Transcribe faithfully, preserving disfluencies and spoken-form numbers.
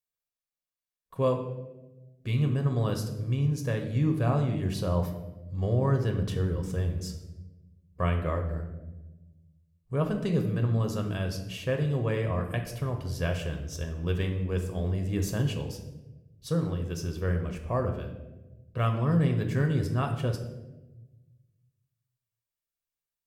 Quote, being a minimalist means that you value yourself more than material things. Brian Gardner. We often think of minimalism as shedding away our external possessions and living with only the essentials. Certainly, this is very much part of it. But I'm learning the journey is not just